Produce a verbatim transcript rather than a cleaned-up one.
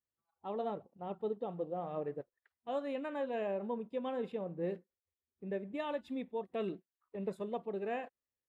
அவ்வளோதான் இருக்கும். நாற்பது டு ஐம்பது தான் ஆவரேஜ். அதாவது என்னென்ன இதில் ரொம்ப முக்கியமான விஷயம் வந்து இந்த வித்யாலட்சுமி போர்ட்டல் என்று சொல்லப்படுகிற